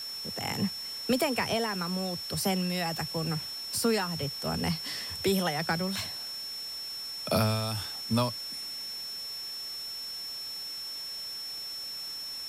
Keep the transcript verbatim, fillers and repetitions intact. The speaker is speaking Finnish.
Mitenkä elämä muuttui sen myötä, kun sujahdit tuonne Pihlajakadulle? Öö, no...